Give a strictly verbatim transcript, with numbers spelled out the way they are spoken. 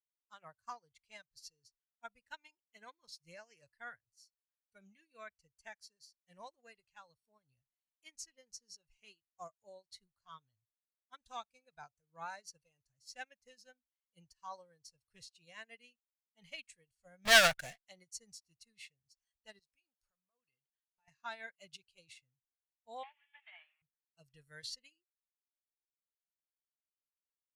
on our college campuses are becoming an almost daily occurrence. From New York to Texas and all the way to California, incidences of hate are all too common. I'm talking about the rise of anti-Semitism, intolerance of Christianity, and hatred for America and its institutions that is being promoted by higher education, all in the name of diversity,